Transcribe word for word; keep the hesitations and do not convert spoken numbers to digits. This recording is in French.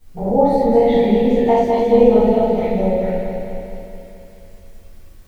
Gros sous-église aspirée d'odeur de triomphe.